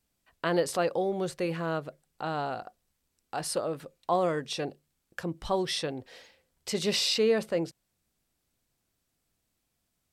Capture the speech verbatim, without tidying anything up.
And it's like almost they have a, a sort of urge and compulsion to just share things.